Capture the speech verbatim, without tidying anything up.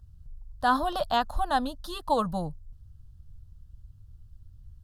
তাহলে এখন আমি কী করব?